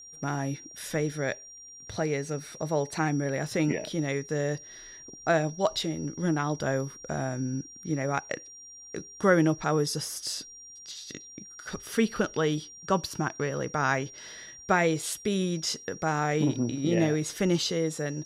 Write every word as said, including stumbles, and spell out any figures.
my favourite players of, of all time, really. I think, yeah. you know, the uh, watching Ronaldo, um, you know, I, growing up, I was just frequently gobsmacked, really, by by his speed, by, mm-hmm, you yeah. know, his finishes, and